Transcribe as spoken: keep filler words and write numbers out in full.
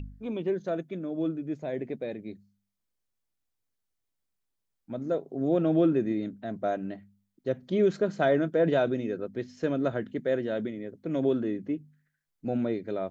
कि Mitchell Starc की no ball दी थी साइड के पैर की, मतलब वो नो बॉल दे दी एम्पायर ने, जबकि उसका साइड में पैर जा भी नहीं रहता, पिच से मतलब हट के पैर जा भी नहीं रहता, तो नो बॉल दे दी थी मुंबई के खिलाफ।